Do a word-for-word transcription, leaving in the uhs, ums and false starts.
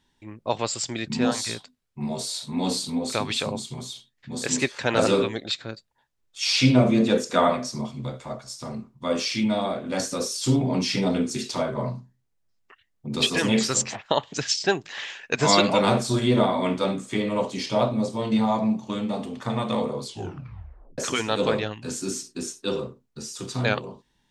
auch was das Militär angeht. Muss, muss, muss, muss, Glaube ich muss, auch. muss, muss, muss, Es muss. gibt keine andere Also Möglichkeit. China wird jetzt gar nichts machen bei Pakistan, weil China lässt das zu und China nimmt sich Taiwan. Und das ist das Stimmt, das Nächste. genau, das stimmt. Das wird Und dann auch, hat so jeder. Und dann fehlen nur noch die Staaten. Was wollen die haben? Grönland und Kanada oder was? Es ist Grönland wollen die irre. haben. Es ist, ist irre. Es ist total Ja. irre.